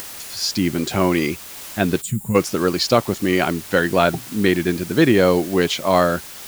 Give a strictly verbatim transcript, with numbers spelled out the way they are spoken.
Steve and Tony. And the two quotes that really stuck with me, I'm very glad made it into the video, which are,